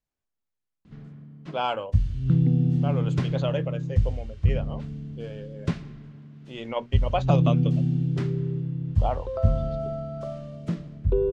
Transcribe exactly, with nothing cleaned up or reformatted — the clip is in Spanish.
Claro, claro, lo explicas ahora y parece como mentira, ¿no? Eh, y no, y no ha pasado tanto. Claro.